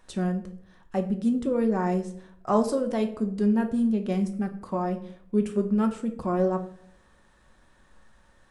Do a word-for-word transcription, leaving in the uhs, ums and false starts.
Trent. I begin to realize also that I could do nothing against McCoy which would not recoil up